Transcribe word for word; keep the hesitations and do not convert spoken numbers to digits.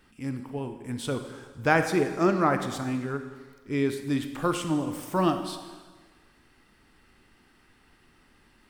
End quote. And so that's it. Unrighteous anger is these personal affronts